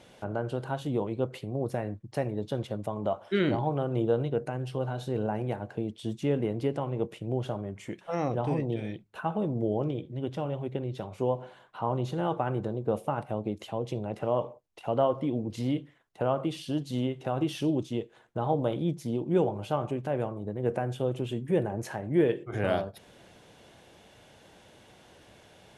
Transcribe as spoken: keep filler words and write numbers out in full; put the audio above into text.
单车它是有一个屏幕在在你的正前方的，嗯，然后呢，你的那个单车它是蓝牙可以直接连接到那个屏幕上面去，嗯，然后你对对，它会模拟，那个教练会跟你讲说，好，你现在要把你的那个发条给调紧来，调到调到第五级，调到第十级，调到第十五级，然后每一级越往上，就代表你的那个单车就是越难踩，越呃